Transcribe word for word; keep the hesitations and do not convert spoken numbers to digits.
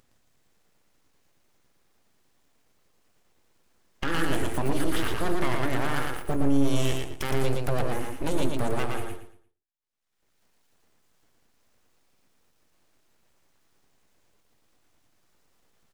ผมมีคำถามเพิ่มเติมเลยว่าคุณมีการยิงปืนไม่ยิงปืนบ้างไหม